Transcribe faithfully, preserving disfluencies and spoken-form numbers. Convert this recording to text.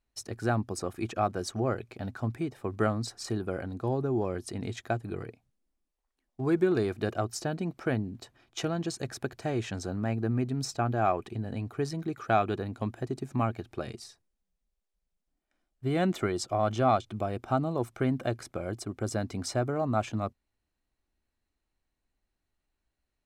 examples of each other's work and compete for bronze, silver, and gold awards in each category. We believe that outstanding print challenges expectations and makes the medium stand out in an increasingly crowded and competitive marketplace. The entries are judged by a panel of print experts representing several national